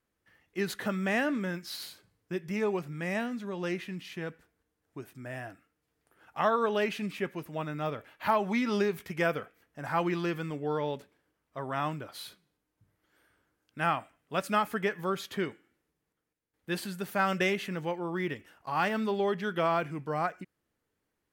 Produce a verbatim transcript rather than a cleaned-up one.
is commandments that deal with man's relationship with man. Our relationship with one another, how we live together, and how we live in the world around us. Now, let's not forget verse two. This is the foundation of what we're reading. I am the Lord your God who brought you